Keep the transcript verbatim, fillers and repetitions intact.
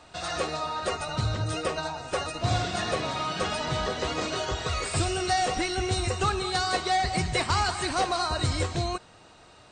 सुन ले फिल्मी दुनिया ये इतिहास हमारी।